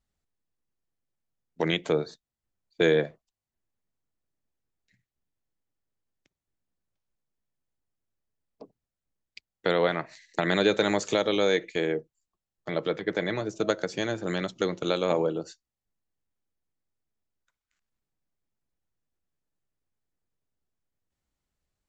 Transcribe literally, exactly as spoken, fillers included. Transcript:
Bonitos. Sí. Pero bueno, al menos ya tenemos claro lo de que con la plata que tenemos estas vacaciones, al menos preguntarle a los abuelos.